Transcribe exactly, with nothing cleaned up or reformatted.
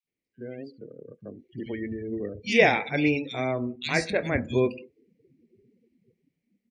experience or from people you knew? Or? Yeah, I mean, um, I set my book